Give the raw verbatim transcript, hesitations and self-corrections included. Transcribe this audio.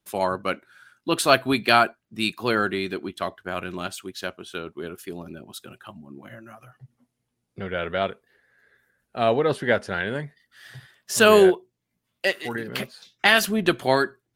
far, but looks like we got the clarity that we talked about in last week's episode. We had a feeling that was going to come one way or another. No doubt about it. Uh, what else we got tonight? Anything? So, as we depart